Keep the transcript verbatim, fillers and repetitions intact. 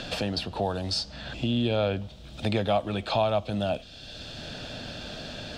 famous recordings. He, uh, I think I got really caught up in that